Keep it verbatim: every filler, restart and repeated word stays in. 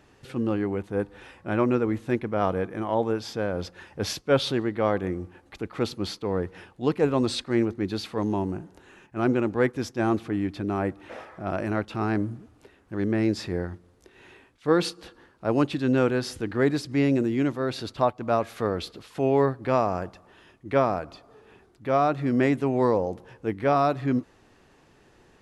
familiar with it, and I don't know that we think about it and all that it says, especially regarding the Christmas story. Look at it on the screen with me just for a moment. And I'm going to break this down for you tonight uh, in our time that remains here. First, I want you to notice the greatest being in the universe is talked about first. For God. God. God who made the world. The God who